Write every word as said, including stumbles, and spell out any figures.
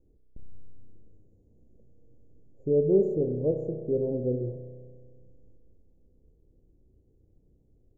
Феодосия в двадцать первом году.